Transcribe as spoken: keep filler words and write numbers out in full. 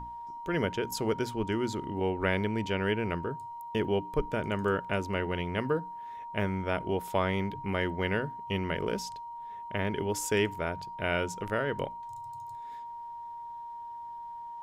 pretty much it. So what this will do is it will randomly generate a number. It will put that number as my winning number, and that will find my winner in my list, and it will save that as a variable.